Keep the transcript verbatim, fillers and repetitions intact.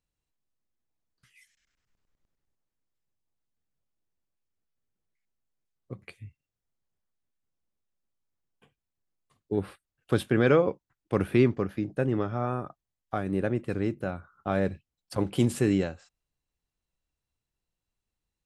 Ok. Uf, pues primero, por fin, por fin te animas a, a venir a mi tierrita. A ver, son quince días.